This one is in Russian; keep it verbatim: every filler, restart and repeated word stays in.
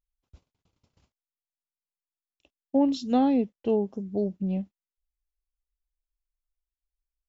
Он знает толк в бубне.